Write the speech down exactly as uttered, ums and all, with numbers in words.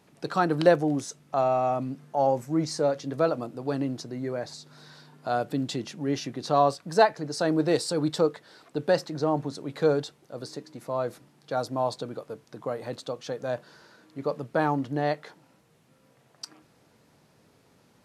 the kind of levels um, of research and development that went into the U S uh, vintage reissue guitars. Exactly the same with this. So we took the best examples that we could of a sixty-five Jazzmaster. We got the, the great headstock shape there. You've got the bound neck.